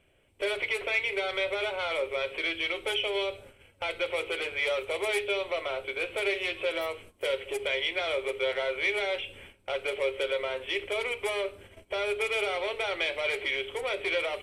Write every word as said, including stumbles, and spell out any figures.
ترافیک سنگین در محور هراز مسیر جنوب به شمال، حد فاصله زیار تا بایجان و محدود سرهی چلاف، ترافیک سنگین در آزاد قزوین رشت، حد فاصله منجیل تا رودبار، تردد روان در محور فیروزکوه مسیر رفت